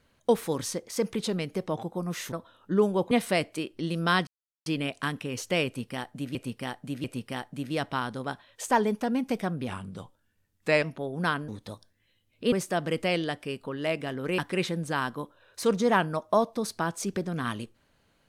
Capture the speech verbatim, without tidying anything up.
o forse semplicemente poco conosciuto. Lungo in effetti l'immagine anche estetica di Vietica, di Vietica, di via Padova sta lentamente cambiando. Tempo un anno. In questa bretella che collega Lorena a Crescenzago sorgeranno otto spazi pedonali.